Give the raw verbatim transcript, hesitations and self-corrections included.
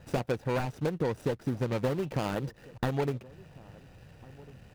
suffers harassment or sexism of any kind, and would